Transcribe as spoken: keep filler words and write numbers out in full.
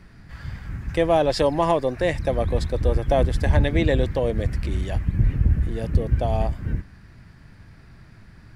Keväällä se on mahdoton tehtävä, koska tuota, täytyisi tehdä ne viljelytoimetkin. Ja, ja tuota,